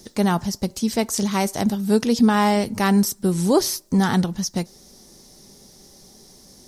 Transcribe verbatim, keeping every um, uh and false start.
genau, Perspektivwechsel heißt einfach wirklich mal ganz bewusst eine andere Perspektive